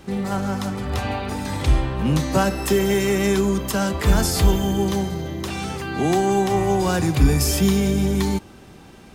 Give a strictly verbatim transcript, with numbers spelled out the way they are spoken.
Mpate utakaso, oh, what a blessing.